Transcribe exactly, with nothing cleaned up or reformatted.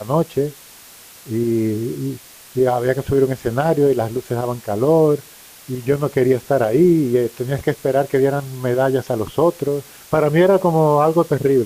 noche y, y- y había que subir un escenario y las luces daban calor y yo no quería estar ahí y eh, tenías que esperar que dieran medallas a los otros. Para mí era como algo terrible.